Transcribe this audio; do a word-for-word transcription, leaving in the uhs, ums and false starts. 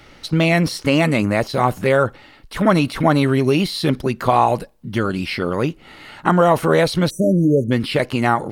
Man Standing, that's off their twenty twenty release, simply called Dirty Shirley. I'm Ralph Rasmussen. You have been checking out